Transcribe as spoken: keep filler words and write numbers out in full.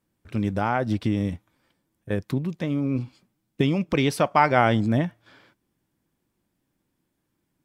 oportunidade, que é, tudo tem um, tem um preço a pagar, né?